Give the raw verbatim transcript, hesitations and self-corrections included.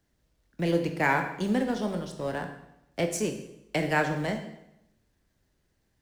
Μελλοντικά είμαι εργαζόμενος τώρα, έτσι, εργάζομαι.